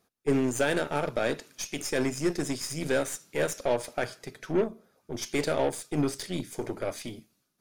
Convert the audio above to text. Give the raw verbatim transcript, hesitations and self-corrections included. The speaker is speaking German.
In seiner Arbeit spezialisierte sich Sievers erst auf Architektur und später auf Industriefotografie.